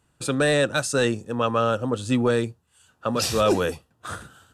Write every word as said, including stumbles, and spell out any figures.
It's a man, I say in my mind, how much does he weigh? How much do I weigh?